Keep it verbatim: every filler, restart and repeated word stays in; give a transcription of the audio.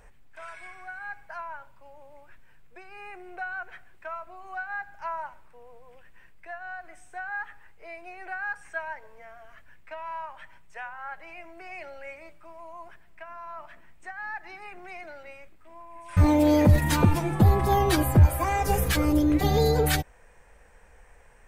Kau buat aku bimbang, kau buat aku gelisah, ingin rasanya kau jadi milikku, kau jadi milikku. I really haven't thinking this was all just fun and games.